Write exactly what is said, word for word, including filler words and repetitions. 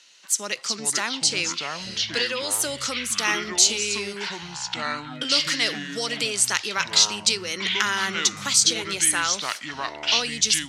That's what it comes, what down, it comes to. down to. But it also comes down it to also comes down looking to at what it is that you're actually doing and questioning yourself. Are you just